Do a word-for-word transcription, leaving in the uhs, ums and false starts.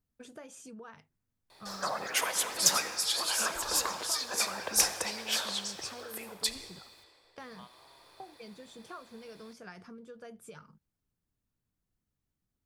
不是在戏外。嗯，拍的那个东西的，但后面就是跳出那个东西来，他们就在讲